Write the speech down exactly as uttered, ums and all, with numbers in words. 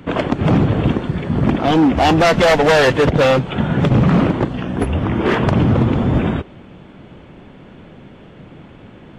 I'm, I'm back out of the way at this time.